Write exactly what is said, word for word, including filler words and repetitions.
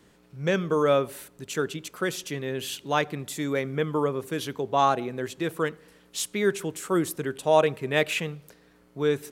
member of the church, each Christian is likened to a member of a physical body, and there's different spiritual truths that are taught in connection with